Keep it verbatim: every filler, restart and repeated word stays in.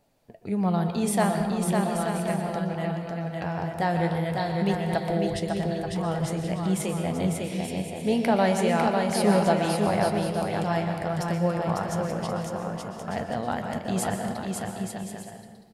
Jumala on isä, isä, isä, tämmöinen täydellinen mittapuu sitten mahdollisille isille. Minkälaisia suuntaviivoja tai minkälaista voimaa sä voisit ajatella, että isät, isät, isät.